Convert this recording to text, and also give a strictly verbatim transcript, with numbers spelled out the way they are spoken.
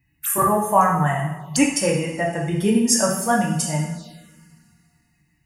fertile farmland dictated that the beginnings of Flemington